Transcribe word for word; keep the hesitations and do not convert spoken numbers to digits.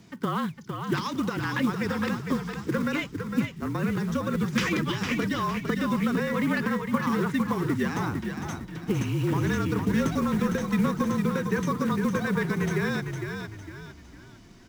ಯಾವ್ದು ಮಗನೇ ಕುಡಿಯೋಕ್ಕೂ ನನ್ ದುಡ್ಡೆ ತಿನ್ನೋಕ್ಕೂ ನನ್ ದುಡ್ಡೆ ದೇಪಕ್ಕೂ ನನ್ ದುಡ್ಡೇನೆ ಬೇಕಾ ನಿನ್ಗೆ?